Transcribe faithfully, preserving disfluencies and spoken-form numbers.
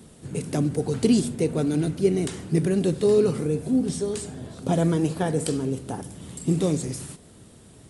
Está un poco triste cuando no tiene de pronto todos los recursos para manejar ese malestar. Entonces,